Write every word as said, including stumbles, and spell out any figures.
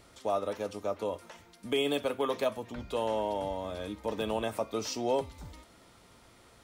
squadra che ha giocato bene per quello che ha potuto, il Pordenone ha fatto il suo.